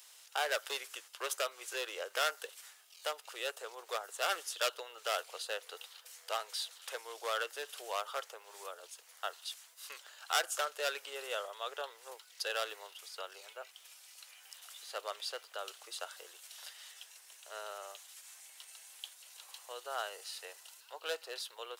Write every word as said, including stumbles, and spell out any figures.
არაფერი პროსტა მიზერია დანტე და მქვია თემურ გვარაძე არ ვიცი რატომ უნდა დაარქვა საერთოდ ტანკს თემურ გვარაძე თუ არ ხარ თემურ გვარაძე არ ვიცი არც დანტე ალიგიერი არა მაგრამ ნუ წერალი მომწონს ძალიან და შესაბამისად დავირქვი სახელი აა ხო და ესე მოკლედ ეს